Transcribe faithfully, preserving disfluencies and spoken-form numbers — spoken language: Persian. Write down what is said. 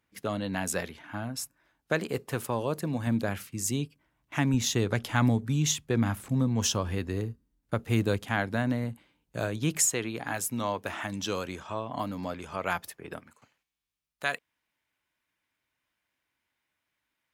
فیزیکدان نظری هست، ولی اتفاقات مهم در فیزیک همیشه و کم و بیش به مفهوم مشاهده و پیدا کردن یک سری از نابهنجاری ها، آنومالی ها ربط پیدا میکنه. در